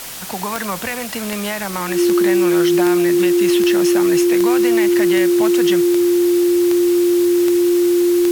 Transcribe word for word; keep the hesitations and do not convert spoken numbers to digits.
Ako govorimo o preventivnim mjerama, one su krenule još davne dvije tisuće osamnaeste godine kad je potvrđen